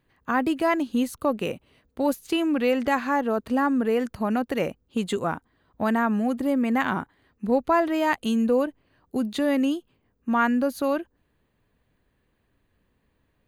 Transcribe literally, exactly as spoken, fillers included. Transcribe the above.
ᱟᱹᱰᱤᱜᱟᱱ ᱦᱤᱸᱥ ᱠᱚᱜᱮ ᱯᱚᱪᱷᱤᱢ ᱨᱮᱞᱰᱟᱦᱟᱨ ᱨᱚᱛᱞᱟᱢ ᱨᱮᱞ ᱛᱷᱚᱱᱚᱛ ᱨᱮ ᱦᱤᱡᱩᱜᱼᱟ, ᱚᱱᱟ ᱢᱩᱫᱽᱨᱮ ᱢᱮᱱᱟᱜᱼᱟ ᱵᱷᱳᱯᱟᱞ ᱨᱮᱭᱟᱜ ᱤᱱᱫᱳᱨ, ᱩᱡᱡᱚᱭᱤᱱᱤ, ᱢᱟᱱᱫᱚᱥᱳᱨ,